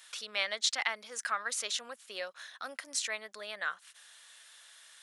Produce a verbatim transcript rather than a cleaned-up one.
He managed to end his conversation with Theo unconstrainedly enough.